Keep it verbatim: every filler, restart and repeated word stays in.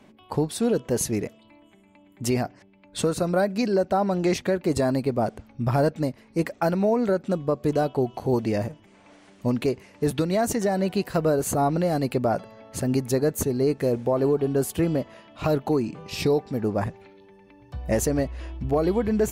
खूबसूरत तस्वीरें। जी हाँ, स्वर सम्राज्ञी लता मंगेशकर के जाने के बाद भारत ने एक अनमोल रत्न बपिदा को खो दिया है। उनके इस दुनिया से जाने की खबर सामने आने के बाद संगीत जगत से लेकर बॉलीवुड इंडस्ट्री में हर कोई शोक में डूबा है। ऐसे में बॉलीवुड इंडस्ट्री